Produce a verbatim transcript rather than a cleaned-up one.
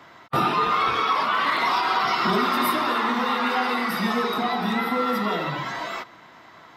Well, you just said everybody in the audience, you look quite beautiful as well.